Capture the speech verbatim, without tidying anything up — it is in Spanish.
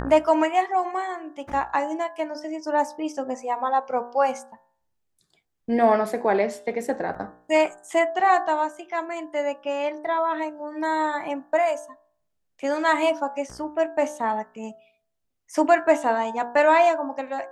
De comedia romántica, hay una que no sé si tú la has visto que se llama La Propuesta. No, no sé cuál es. ¿De qué se trata? Se, se trata básicamente de que él trabaja en una empresa, tiene una jefa que es súper pesada, que súper pesada ella, pero a ella como que le-